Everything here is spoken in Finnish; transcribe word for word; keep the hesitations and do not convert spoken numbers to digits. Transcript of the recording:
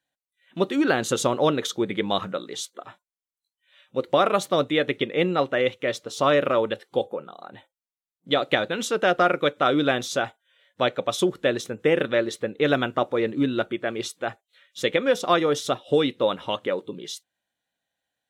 Mutta yleensä se on onneksi kuitenkin mahdollista. Mutta parasta on tietenkin ennaltaehkäistä sairaudet kokonaan. Ja käytännössä tämä tarkoittaa yleensä vaikkapa suhteellisten terveellisten elämäntapojen ylläpitämistä sekä myös ajoissa hoitoon hakeutumista.